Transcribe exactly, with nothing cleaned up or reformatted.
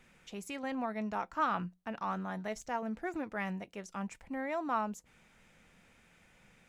Chasey Lynn Morgan dot com, an online lifestyle improvement brand that gives entrepreneurial moms